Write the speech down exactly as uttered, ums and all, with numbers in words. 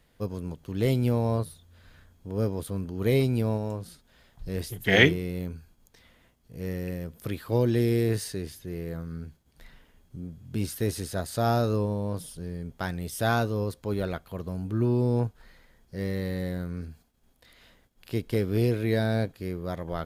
huevos motuleños, huevos hondureños, este, okay. eh, frijoles, este, um, bisteces asados, eh, empanizados, pollo a la cordon bleu, eh, que que birria, que barbacoa.